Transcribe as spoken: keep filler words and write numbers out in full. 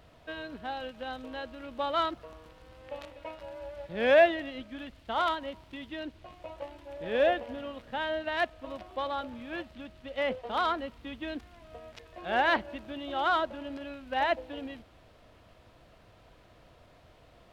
Her dem nedir balam? Ey gülistan etti gün, Özmürül helvet bulup balam yüz lütfi ehsan etti gün. Ehdi dünya dünü mürüvvet dünü